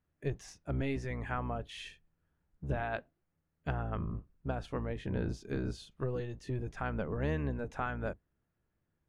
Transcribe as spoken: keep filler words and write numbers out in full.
it's amazing how much that um, mass formation is is related to the time that we're in and the time that